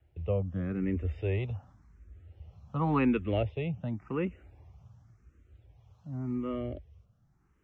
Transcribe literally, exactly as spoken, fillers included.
the dog bed and intercede. It all ended nicely, thankfully. And uh,